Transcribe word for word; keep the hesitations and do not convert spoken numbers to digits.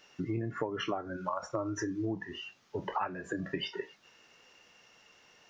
Die Ihnen vorgeschlagenen Maßnahmen sind mutig und alle sind wichtig.